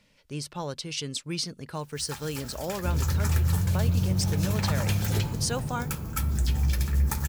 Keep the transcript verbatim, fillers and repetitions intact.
These politicians recently called for civilians all around the country to fight against the military. So far,